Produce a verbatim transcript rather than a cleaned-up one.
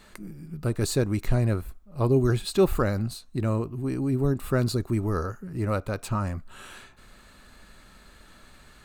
like I said, we kind of, although we're still friends, you know, we, we weren't friends like we were, you know, at that time.